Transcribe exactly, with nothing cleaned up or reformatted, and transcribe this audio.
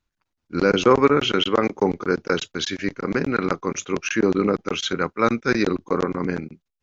Les obres es van concretar específicament en la construcció d'una tercera planta i el coronament.